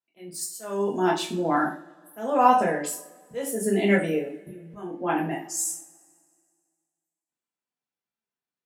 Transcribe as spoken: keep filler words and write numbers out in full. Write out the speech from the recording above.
and so much more. Fellow authors, this is an interview you won't want to miss.